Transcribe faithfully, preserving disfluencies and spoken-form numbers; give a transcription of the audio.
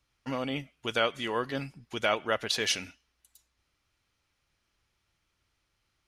Ceremony, without the organ, without repetition.